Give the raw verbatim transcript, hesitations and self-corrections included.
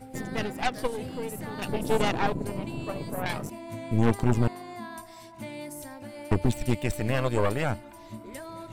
that is absolutely critical that we do that over the next twenty-four hours. Νέο κρούσμα εντοπίστηκε και στη Νέα Νότια Ουαλία.